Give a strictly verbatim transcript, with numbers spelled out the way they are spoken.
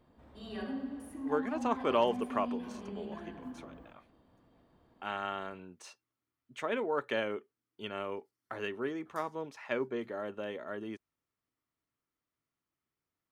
We're going to talk about all of the problems with the Milwaukee Bucks right now. And try to work out, you know, are they really problems? How big are they? Are these